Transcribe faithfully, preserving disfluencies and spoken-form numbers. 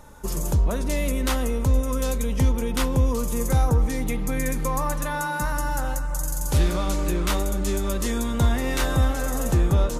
Во сне и наяву я кричу, приду, тебя увидеть бы хоть раз. Дива, дива, дива, дивная, дива,